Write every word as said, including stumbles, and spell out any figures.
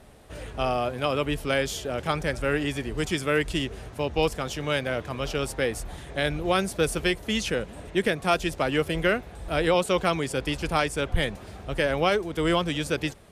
Uh, you know, Adobe Flash uh, content very easily, which is very key for both consumer and uh, commercial space. And one specific feature, you can touch it by your finger. Uh, it also comes with a digitizer pen. Okay, and why do we want to use the digitizer?